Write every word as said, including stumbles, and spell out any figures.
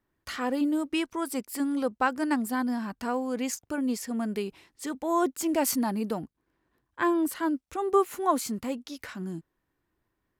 थारैनो बे प्रजेक्टजों लोब्बागोनां जानो हाथाव रिस्कफोरनि सोमोन्दै जोबोद जिंगा सिनानै दं। आं सानफ्रोमबो फुंआव सिनथाय गिखाङो।